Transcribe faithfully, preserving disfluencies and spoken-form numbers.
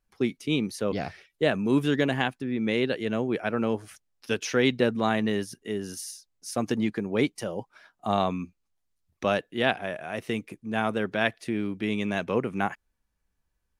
complete team. So yeah, yeah moves are going to have to be made. You know, we, I don't know if the trade deadline is, is something you can wait till. Um, but yeah, I, I think now they're back to being in that boat of not